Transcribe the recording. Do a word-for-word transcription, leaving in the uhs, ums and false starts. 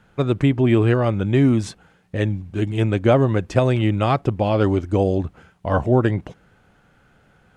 of the people you'll hear on the news and in the government telling you not to bother with gold are hoarding